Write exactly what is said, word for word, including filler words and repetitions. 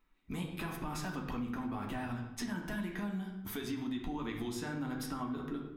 Mais quand vous pensez à votre premier compte bancaire, tu sais, dans le temps à l'école, là, vous faisiez vos dépôts avec vos scènes dans la petite enveloppe, là.